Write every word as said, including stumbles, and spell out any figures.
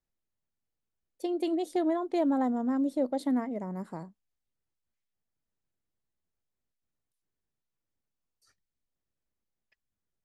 จริงๆพี่คิวไม่ต้องเตรียมอะไรมามากพี่คิวก็ชนะอยู่แล้วนะคะ